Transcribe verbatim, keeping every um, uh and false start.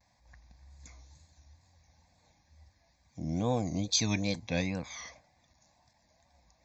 Ну, ничего не даешь.